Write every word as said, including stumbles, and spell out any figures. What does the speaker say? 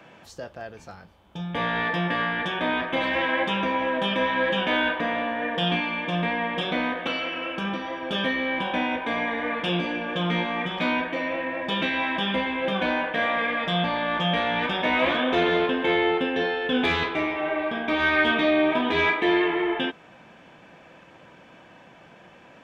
step at a time.